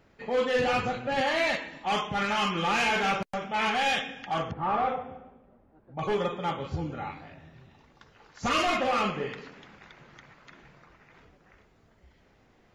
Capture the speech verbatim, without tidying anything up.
खोजे जा सकते हैं और परिणाम लाया जा सकता है। और भारत बहुरत्ना वसुंधरा है, सामर्थ्यवान देश।